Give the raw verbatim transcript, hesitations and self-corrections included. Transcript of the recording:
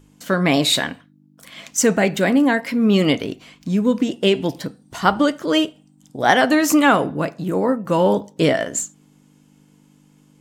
transformation. So by joining our community, you will be able to publicly let others know what your goal is.